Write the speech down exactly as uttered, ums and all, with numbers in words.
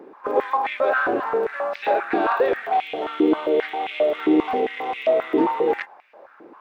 cerca de mí.